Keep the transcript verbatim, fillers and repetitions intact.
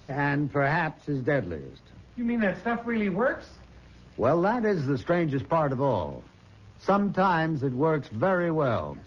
And perhaps his deadliest. You mean that stuff really works? Well, that is the strangest part of all. Sometimes it works very well.